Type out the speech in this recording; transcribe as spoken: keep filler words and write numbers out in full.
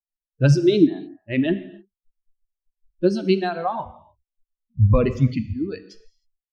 Doesn't mean that. Amen? Doesn't mean that at all. But if you can do it,